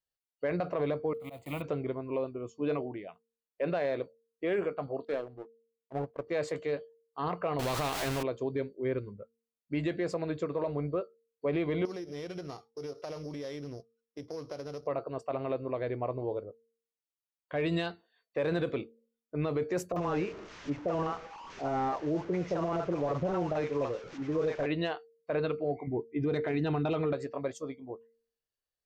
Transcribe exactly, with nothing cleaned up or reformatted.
വേണ്ടത്ര വിലപ്പോയിട്ടില്ല ചിലയിടത്തെങ്കിലും എന്നുള്ളതിന്റെ ഒരു സൂചന കൂടിയാണ്. എന്തായാലും ഏഴ് ഘട്ടം പൂർത്തിയാകുമ്പോൾ നമുക്ക് പ്രത്യാശയ്ക്ക് ആർക്കാണ് വക എന്നുള്ള ചോദ്യം ഉയരുന്നുണ്ട്. ബി ജെ പിയെ സംബന്ധിച്ചിടത്തോളം മുൻപ് വലിയ വെല്ലുവിളി നേരിടുന്ന ഒരു സ്ഥലം കൂടിയായിരുന്നു ഇപ്പോൾ തെരഞ്ഞെടുപ്പ് നടക്കുന്ന സ്ഥലങ്ങൾ എന്നുള്ള കാര്യം മറന്നു പോകരുത്. കഴിഞ്ഞ തെരഞ്ഞെടുപ്പിൽ നിന്ന് വ്യത്യസ്തമായി ഇത്തവണ വോട്ടിംഗ് ശതമാനത്തിൽ വർധന ഉണ്ടായിട്ടുള്ളത് ഇതുവരെ കഴിഞ്ഞ തെരഞ്ഞെടുപ്പ് നോക്കുമ്പോൾ, ഇതുവരെ കഴിഞ്ഞ മണ്ഡലങ്ങളുടെ ചിത്രം പരിശോധിക്കുമ്പോൾ